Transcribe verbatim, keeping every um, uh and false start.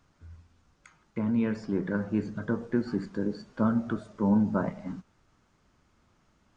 Ten years later his adoptive sister is turned to stone by Anne.